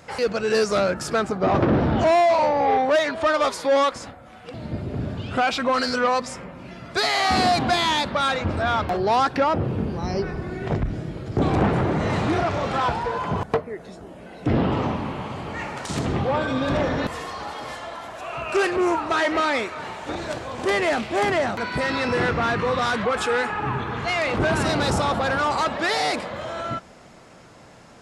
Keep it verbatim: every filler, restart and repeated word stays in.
Yeah, but it is an expensive belt. Oh, right in front of us, folks. Crasher going into the ropes. Big back body clap. A lock up. Right. Beautiful drop. Here, just one minute. Good move by Mike. Pin him, pin him. An opinion there by Bulldog Butcher. Personally, myself, I don't know. A big